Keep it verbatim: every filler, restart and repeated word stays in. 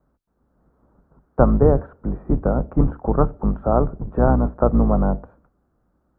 També explicita quins corresponsals ja han estat nomenats.